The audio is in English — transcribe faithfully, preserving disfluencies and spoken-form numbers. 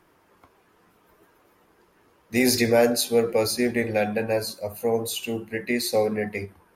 These demands were perceived in London as affronts to British sovereignty.